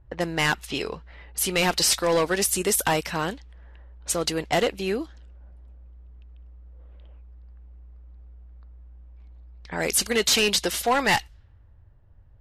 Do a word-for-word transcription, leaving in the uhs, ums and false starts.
the map view. So you may have to scroll over to see this icon. So I'll do an edit view. All right, so we're going to change the format